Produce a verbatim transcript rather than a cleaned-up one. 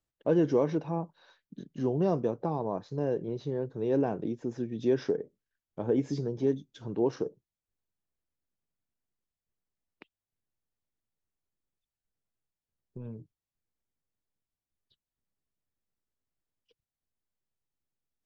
而且主要是它容量比较大嘛，现在年轻人可能也懒得一次次去接水，然后它一次性能接很多水。嗯